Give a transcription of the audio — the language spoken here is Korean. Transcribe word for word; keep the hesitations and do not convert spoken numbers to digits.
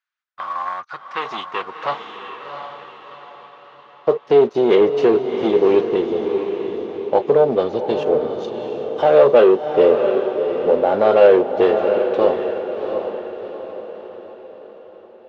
아 서태지 이때부터? 서태지, 에이치 오 티 뭐 요때지. 어 그럼 난 서태지 좋아했지. 하여가 요때 뭐 나나라 요때부터